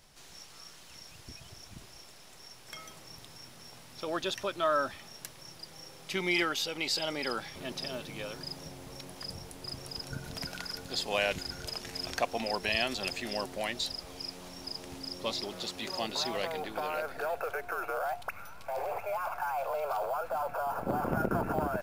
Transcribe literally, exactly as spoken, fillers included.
So we're just putting our two meter, seventy centimeter antenna together. This will add a couple more bands and a few more points. Plus it'll just be fun to see what I can do with it. Delta Victor, is that right? Whiskey Oscar, Lima, one Delta, West Central Florida.